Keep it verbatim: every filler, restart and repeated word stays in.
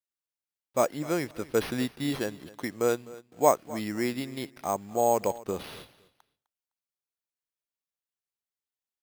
But even with the facilities and equipment, what we really need are more doctors.